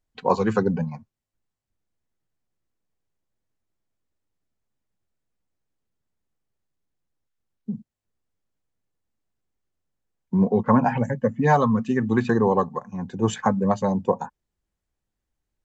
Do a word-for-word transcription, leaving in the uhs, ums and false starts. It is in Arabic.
تبقى ظريفه جدا يعني. م- وكمان احلى حته فيها لما تيجي البوليس يجري وراك بقى، يعني تدوس حد مثلا توقع.